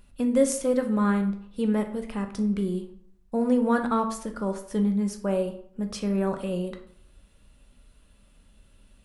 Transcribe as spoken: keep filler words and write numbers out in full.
In this state of mind, he met with Captain B. Only one obstacle stood in his way: material aid.